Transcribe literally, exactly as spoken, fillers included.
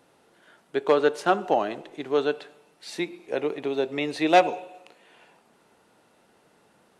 because at some point it was at sea… it was at mean sea level.